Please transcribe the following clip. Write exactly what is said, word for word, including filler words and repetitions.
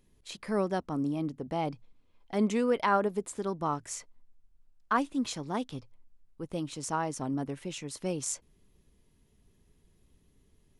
She curled up on the end of the bed and drew it out of its little box. "I think she'll like it," with anxious eyes on Mother Fisher's face.